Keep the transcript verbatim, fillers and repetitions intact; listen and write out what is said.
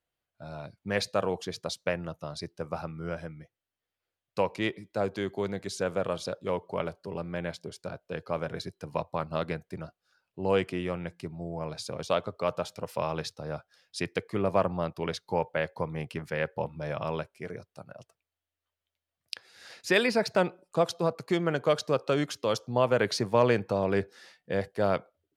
Ää, mestaruuksista spennataan sitten vähän myöhemmin. Toki täytyy kuitenkin sen verran se joukkueelle tulla menestystä, ettei kaveri sitten vapaan agenttina loikin jonnekin muualle. Se olisi aika katastrofaalista ja sitten kyllä varmaan tulisi K P-komiinkin V-pommeja allekirjoittaneelta. Sen lisäksi tämän kaksituhattakymmenen kaksituhattayksitoista Mavericksin valinta oli ehkä